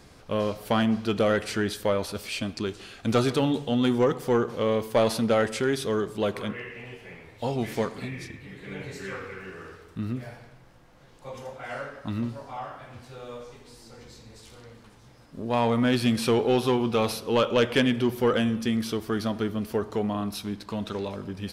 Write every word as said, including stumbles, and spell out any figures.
uh, find the directories files efficiently. And does it on only work for uh, files and directories, or like for an anything? Oh, for anything. You can integrate everywhere. Mm-hmm. Yeah. Control R, mm-hmm. Control R, and uh, it searches in history. Wow, amazing! So also does like, like can it do for anything? So for example, even for commands with Control R with history.